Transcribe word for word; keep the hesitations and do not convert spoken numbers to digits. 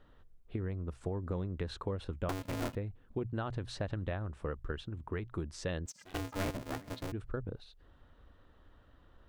Hearing the foregoing discourse of Don Quixote would not have set him down for a person of great good sense and great of purpose.